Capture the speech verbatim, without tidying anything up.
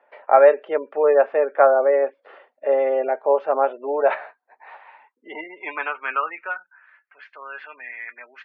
a ver quién puede hacer cada vez eh, la cosa más dura y, y menos melódica, pues todo eso me, me gusta.